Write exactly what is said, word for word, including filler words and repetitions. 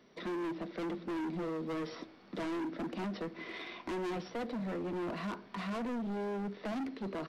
time with a friend of mine who was dying from cancer, and I said to her, you know, how, how do you thank people?